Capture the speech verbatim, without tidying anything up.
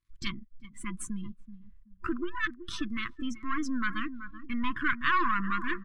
Then, said Smee, could we not kidnap these boys' mother and make her our mother?